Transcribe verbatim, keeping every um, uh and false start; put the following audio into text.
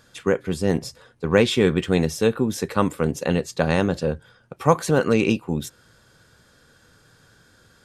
which represents the ratio between a circle's circumference and its diameter, approximately equals